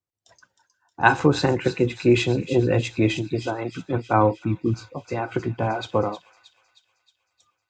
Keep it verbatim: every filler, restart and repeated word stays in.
Afrocentric education is education designed to empower peoples of the African diaspora.